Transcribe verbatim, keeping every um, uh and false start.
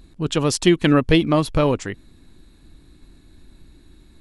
Which of us two can repeat most poetry?